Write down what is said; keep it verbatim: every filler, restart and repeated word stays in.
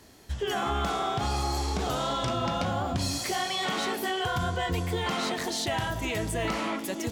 לא, כנראה שזה לא במקרה שחשבתי על זה קצת יותר